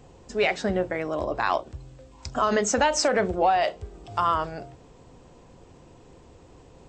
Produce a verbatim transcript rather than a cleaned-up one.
we actually know very little about. Um, and so that's sort of what um,